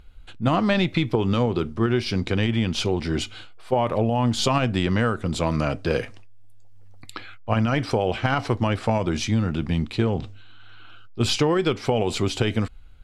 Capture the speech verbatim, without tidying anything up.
Not many people know that British and Canadian soldiers fought alongside the Americans on that day. By nightfall, half of my father's unit had been killed. The story that follows was taken